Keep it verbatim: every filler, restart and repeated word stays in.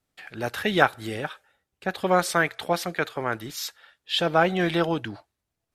La Treillardière, quatre-vingt-cinq, trois cent quatre-vingt-dix Chavagnes-lès-Redoux